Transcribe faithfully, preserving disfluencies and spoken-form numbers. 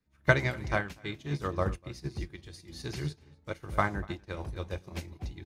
For cutting out entire pages or large pieces, you could just use scissors, but for finer detail, you'll definitely need to use